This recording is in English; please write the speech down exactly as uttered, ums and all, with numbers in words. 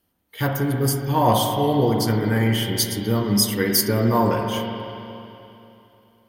Captains must pass formal examinations to demonstrate their knowledge.